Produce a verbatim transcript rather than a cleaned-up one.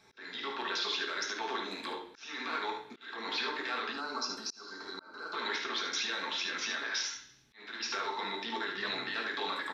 vendido por las sociedades de todo el mundo. Sin embargo, reconoció que cada día hay más indicios de que el maltrato a nuestros ancianos y ancianas. Entrevistado con motivo del Día Mundial de Toma de